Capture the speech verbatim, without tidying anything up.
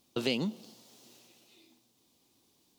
living